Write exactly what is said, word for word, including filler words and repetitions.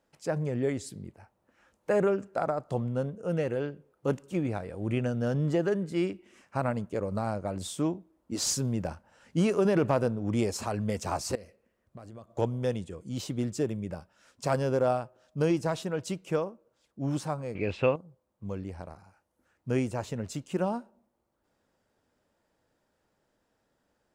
쫙 열려 있습니다. 때를 따라 돕는 은혜를 얻기 위하여 우리는 언제든지 하나님께로 나아갈 수 있습니다. 이 은혜를 받은 우리의 삶의 자세, 마지막 권면이죠. 이십일 절입니다. 자녀들아 너희 자신을 지켜 우상에게서 멀리하라. 너희 자신을 지키라.